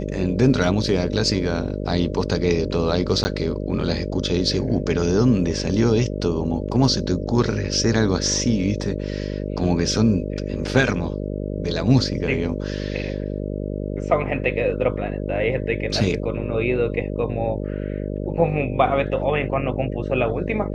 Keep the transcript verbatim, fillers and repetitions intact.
en- dentro de la música clásica hay posta que hay de todo. Hay cosas que uno las escucha y dice, uh, pero ¿de dónde salió esto? Como, ¿cómo se te ocurre hacer algo así, viste? Como que son enfermos de la música, Sí, digamos. eh, son gente que de otro planeta. Hay gente que nace Sí. con un oído que es como, como va, Beethoven cuando compuso la última